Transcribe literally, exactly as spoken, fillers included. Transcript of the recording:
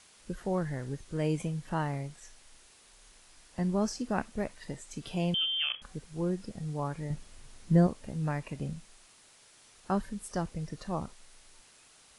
before her with blazing fires. And whilst he got breakfast he came with wood and water, milk and marketing, often stopping to talk.